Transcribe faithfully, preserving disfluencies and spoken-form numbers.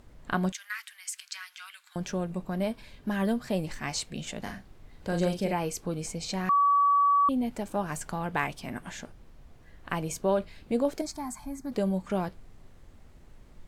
اما چون نتونست که جنجال رو کنترل بکنه، مردم خیلی خشمگین شدن. تا جایی که رئیس پلیس شهر این اتفاق از کار برکنار شد. الیس بول میگفتش که از حزب دموکرات